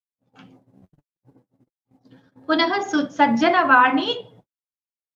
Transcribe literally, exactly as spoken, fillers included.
पुनः सज्जनवाणी